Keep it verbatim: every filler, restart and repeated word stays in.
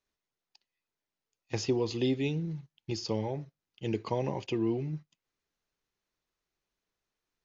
As he was leaving, he saw, in the corner of the room